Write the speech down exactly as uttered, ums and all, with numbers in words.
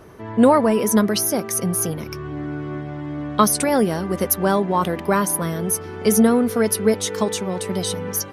Norway is number six in scenic. Australia, with its well-watered grasslands, is known for its rich cultural traditions.